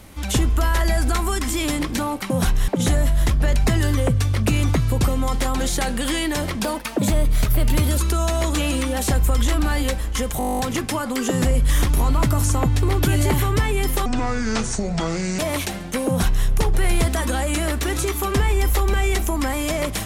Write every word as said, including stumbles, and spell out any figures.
Je suis pas à l'aise dans vos jeans, donc oh, je pète le legging. Vos commentaires me chagrinent, donc j'ai fait plus de stories. À chaque fois que je maille, je prends du poids, donc je vais prendre encore cent. Mon petit faut mailler, faut mailler, faut mailler. Pour, pour payer ta graille, petit faut mailler, faut mailler, faut mailler.